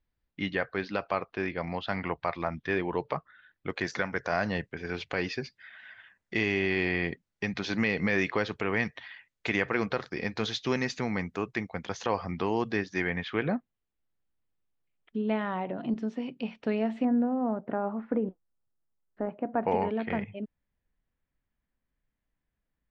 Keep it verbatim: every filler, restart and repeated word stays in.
y ya pues la parte, digamos, angloparlante de Europa, lo que es Gran Bretaña y pues esos países. Eh, entonces me, me dedico a eso, pero ven, quería preguntarte, entonces tú en este momento te encuentras trabajando desde Venezuela. Claro, entonces estoy haciendo trabajo freelance. Sabes que a partir de Ok, la pandemia